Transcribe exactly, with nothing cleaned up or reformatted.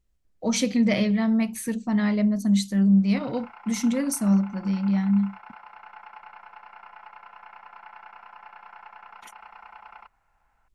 O şekilde evlenmek sırf hani ailemle tanıştırdım diye o düşünce de sağlıklı değil yani.